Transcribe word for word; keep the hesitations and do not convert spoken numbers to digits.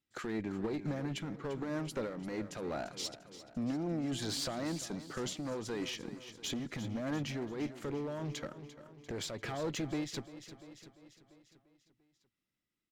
created weight management programs that are made to last. Noom uses science and personalization so you can manage your weight for the long term. Their psychology-based